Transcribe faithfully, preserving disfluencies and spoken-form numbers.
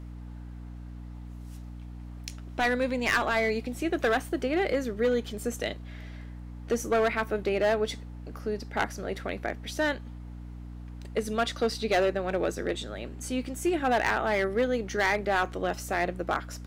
By removing the outlier, you can see that the rest of the data is really consistent. This lower half of data, which includes approximately twenty-five percent, is much closer together than what it was originally. So you can see how that outlier really dragged out the left side of the box